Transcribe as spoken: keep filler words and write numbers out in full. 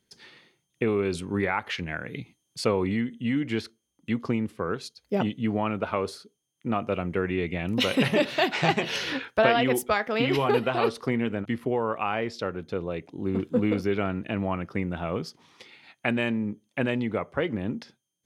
it was reactionary. So you you just, you cleaned first. Yep. You, you wanted the house, not that I'm dirty again, but but, but I like you, it sparkling. You wanted the house cleaner than before I started to like lo- lose it on and want to clean the house. And then and then you got pregnant